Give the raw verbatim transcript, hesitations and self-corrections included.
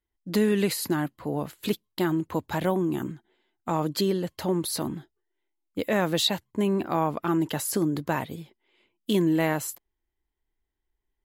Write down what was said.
Du lyssnar på Flickan på perrongen av Jill Thompson i översättning av Annika Sundberg, inläst